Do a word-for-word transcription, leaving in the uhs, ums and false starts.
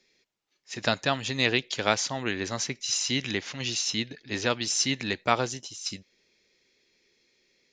C'est un terme générique qui rassemble les insecticides, les fongicides, les herbicides, les parasiticides.